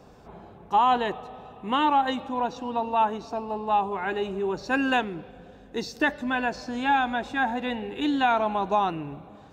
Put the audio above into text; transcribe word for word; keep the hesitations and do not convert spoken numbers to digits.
قالت: ما رأيت رسول الله صلى الله عليه وسلم استكمل صيام شهر إلا رمضان،